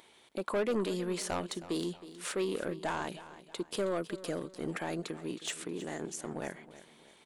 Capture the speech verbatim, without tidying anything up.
Accordingly, he resolved to be free or die, to kill or be killed in trying to reach free land somewhere.